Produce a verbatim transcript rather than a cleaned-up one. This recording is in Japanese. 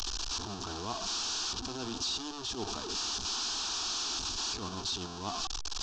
今回は再びチーム紹介です。今日のチームは